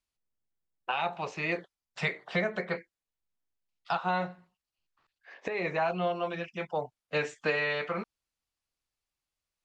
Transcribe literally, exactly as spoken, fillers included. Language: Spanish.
Ah, pues sí, sí, fíjate que, ajá, sí, ya no, no me dio el tiempo. Este, pero